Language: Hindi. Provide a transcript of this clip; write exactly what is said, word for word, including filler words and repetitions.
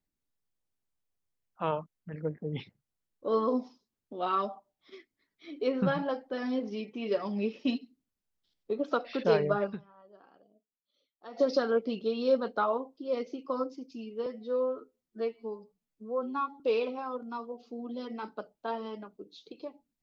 हाँ, बिल्कुल सही। ओह वाह, इस बार लगता है मैं जीत ही जाऊंगी क्योंकि सब कुछ एक बार शायद। में आ जा रहा है। अच्छा चलो ठीक है, ये बताओ कि ऐसी कौन सी चीज है जो, देखो, वो ना पेड़ है और ना वो फूल है ना पत्ता है ना कुछ, ठीक है,